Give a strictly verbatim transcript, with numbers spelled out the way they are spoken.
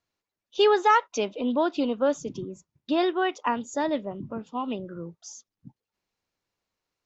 He was active in both universities' Gilbert and Sullivan performing groups.